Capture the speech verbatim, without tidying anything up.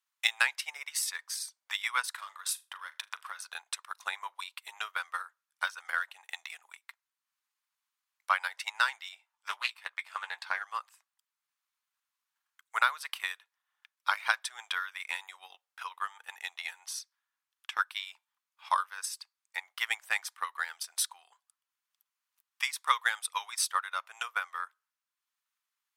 In nineteen eighty-six, the U S Congress directed the President to proclaim a week in November as American Indian Week. By nineteen ninety, the week had become an entire month. When I was a kid, I had to endure the annual Pilgrim and Indians, Turkey, Harvest, and Giving Thanks programs in school. These programs always started up in November,